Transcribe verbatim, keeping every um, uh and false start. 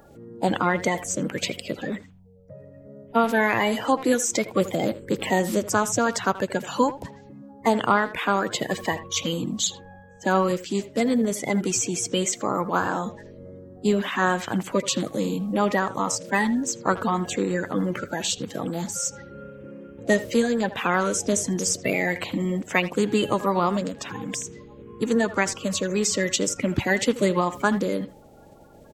and our deaths in particular. However, I hope you'll stick with it because it's also a topic of hope and our power to affect change. So if you've been in this M B C space for a while, you have unfortunately no doubt lost friends or gone through your own progression of illness. The feeling of powerlessness and despair can frankly be overwhelming at times. Even though breast cancer research is comparatively well funded,